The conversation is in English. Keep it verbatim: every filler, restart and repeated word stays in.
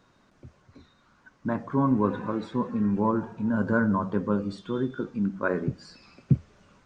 Macron was also involved in other notable historical inquiries.